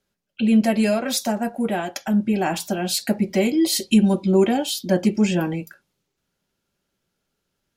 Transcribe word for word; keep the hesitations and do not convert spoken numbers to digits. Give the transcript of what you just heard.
L'interior està decorat amb pilastres, capitells i motlures de tipus jònic.